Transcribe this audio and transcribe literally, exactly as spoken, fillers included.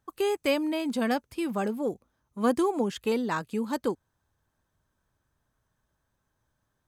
કે તેમને ઝડપથી વળવું વધુ મુશ્કેલ લાગ્યું હતું.